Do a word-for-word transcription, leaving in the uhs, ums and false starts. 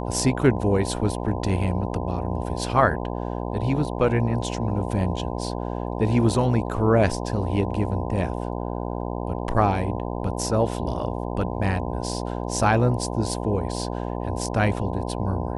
A secret voice whispered to him at the bottom of his heart that he was but an instrument of vengeance, that he was only caressed till he had given death. But pride, but self-love, but madness silenced this voice and stifled its murmurs.